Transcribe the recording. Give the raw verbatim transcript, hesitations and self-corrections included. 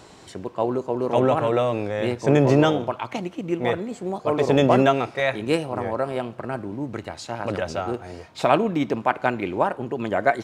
Sebut kaula-kaula rombongan. Kaula-kaula nggih. Senin Jinang. Akeh niki di luar ini semua kaula. Senin Jinang akeh. Nggih, orang-orang yang pernah dulu berjasa. Berjasa. Selalu ditempatkan di luar untuk menjaga